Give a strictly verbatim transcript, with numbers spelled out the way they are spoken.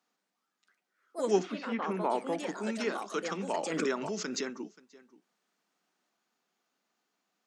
沃夫西城堡包括宫殿和城堡两部分建筑。